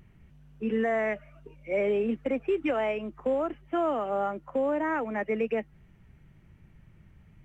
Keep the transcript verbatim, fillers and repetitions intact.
Il, eh, il presidio è in corso ancora, una delegazione